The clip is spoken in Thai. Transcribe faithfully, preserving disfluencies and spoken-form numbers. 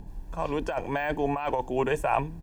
เขารู้จักแม่กูมากกว่ากูด้วยซ้ำ